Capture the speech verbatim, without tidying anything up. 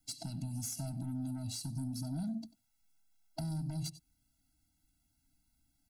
işte bilgisayar bölümüne başladığım zaman. Ee, baş...